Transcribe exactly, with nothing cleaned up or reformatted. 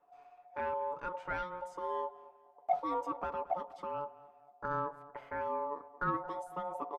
I'm trying to paint a better picture of how all these things that we